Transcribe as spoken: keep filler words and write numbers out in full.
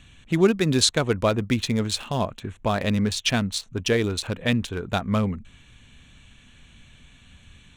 He would have been discovered by the beating of his heart if by any mischance the jailers had entered at that moment.